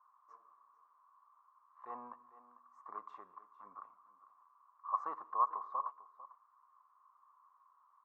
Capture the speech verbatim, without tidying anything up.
thin stretched membrane. خاصية التوتر السطحي